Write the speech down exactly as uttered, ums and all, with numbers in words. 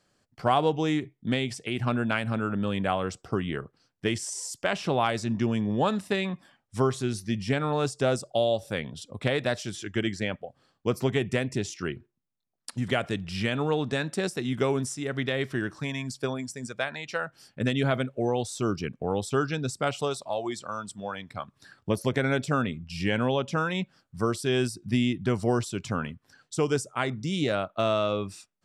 probably makes eight hundred, nine hundred, a million dollars per year. They specialize in doing one thing versus the generalist does all things. Okay, that's just a good example. Let's look at dentistry. You've got the general dentist that you go and see every day for your cleanings, fillings, things of that nature. And then you have an oral surgeon. Oral surgeon, the specialist, always earns more income. Let's look at an attorney. General attorney versus the divorce attorney. So this idea of